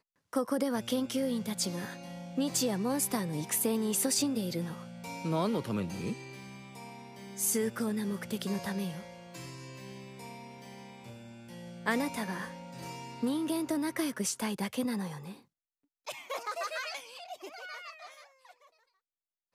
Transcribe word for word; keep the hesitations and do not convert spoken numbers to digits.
ここでは研究員たちが日夜モンスターの育成に勤しんでいるの。何のために？崇高な目的のためよ。あなたは人間と仲良くしたいだけなのよね。